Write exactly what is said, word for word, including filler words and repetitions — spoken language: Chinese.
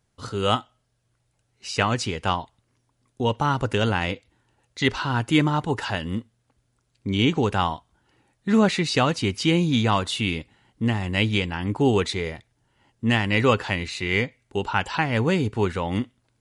何？小姐道：我巴不得来，只怕爹妈不肯。尼姑道：若是小姐坚意要去，奶奶也难顾之。奶奶若肯时，不怕太尉不容。